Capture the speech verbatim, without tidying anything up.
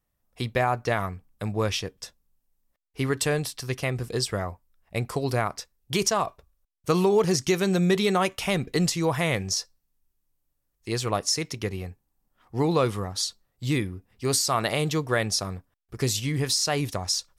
He bowed down and worshipped. He returned to the camp of Israel and called out, "Get up! The Lord has given the Midianite camp into your hands." The Israelites said to Gideon, "Rule over us, you, your son and your grandson, because you have saved us